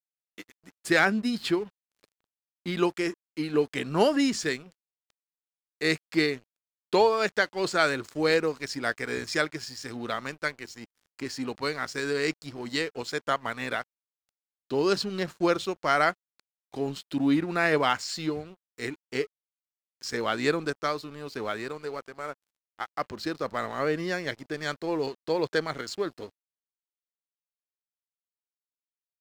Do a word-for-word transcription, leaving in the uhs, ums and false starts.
se han dicho, y lo que, y lo que no dicen es que toda esta cosa del fuero, que si la credencial, que si se juramentan, que si, que si lo pueden hacer de X o Y o Z manera, todo es un esfuerzo para construir una evasión. El, el, se evadieron de Estados Unidos, se evadieron de Guatemala. Ah, ah, por cierto, a Panamá venían y aquí tenían todos los, todos los temas resueltos.